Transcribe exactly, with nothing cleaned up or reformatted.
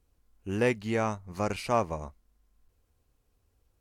Legia Warszawa.